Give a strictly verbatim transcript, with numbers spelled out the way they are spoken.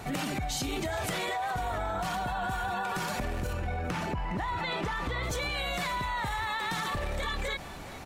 She does it all. Loving Doctor G.